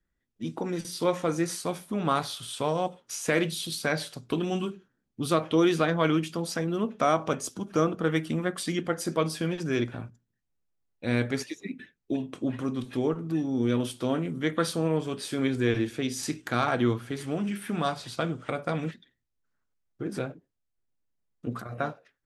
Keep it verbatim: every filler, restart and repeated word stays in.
e começou a fazer só filmaço, só série de sucesso. Tá todo mundo, os atores lá em Hollywood estão saindo no tapa, disputando para ver quem vai conseguir participar dos filmes dele, cara. É, pesquisei o, o produtor do Yellowstone, ver quais são os outros filmes dele. Fez Sicário, fez um monte de filmaço, sabe? O cara tá muito. Pois é. O cara tá